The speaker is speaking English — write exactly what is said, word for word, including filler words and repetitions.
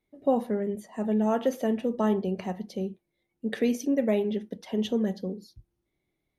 Porphyrins have a larger central binding cavity, increasing the range of potential metals.